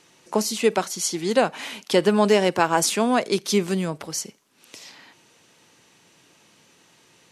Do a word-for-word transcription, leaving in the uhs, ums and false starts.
constitué partie civile, qui a demandé réparation et qui est venu en procès.